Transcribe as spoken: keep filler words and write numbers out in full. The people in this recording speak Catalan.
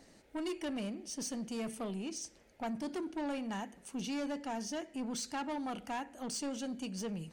Únicament se sentia feliç quan tot empolainat fugia de casa i buscava al mercat els seus antics amics.